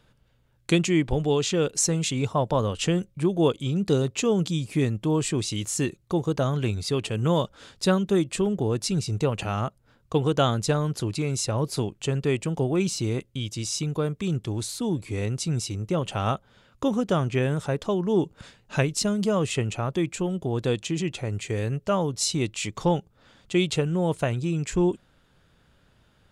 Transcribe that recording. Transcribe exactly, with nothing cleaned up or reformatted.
根据彭博社三十一号报道称，如果赢得众议院多数席次，共和党领袖承诺将对中国进行调查。共和党将组建小组，针对中国威胁以及新冠病毒溯源进行调查。共和党人还透露，还将要审查对中国的知识产权盗窃指控。这一承诺反映出